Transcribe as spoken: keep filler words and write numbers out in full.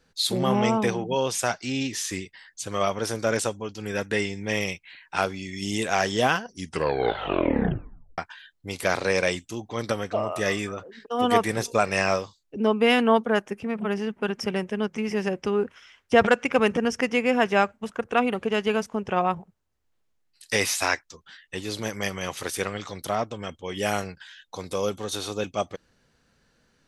sumamente Wow. jugosa y sí, se me va a presentar esa oportunidad de irme a vivir allá y trabajar mi carrera. Y tú, cuéntame cómo te ha ido, tú No, qué no, tienes planeado. no, bien, no, espérate que me parece súper excelente noticia. O sea, tú ya prácticamente no es que llegues allá a buscar trabajo, sino que ya llegas con trabajo. Exacto, ellos me, me, me ofrecieron el contrato, me apoyan con todo el proceso del papel.